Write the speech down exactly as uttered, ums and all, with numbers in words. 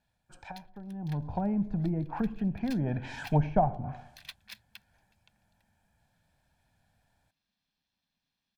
pastoring them who claimed to be a Christian, period, was shocking.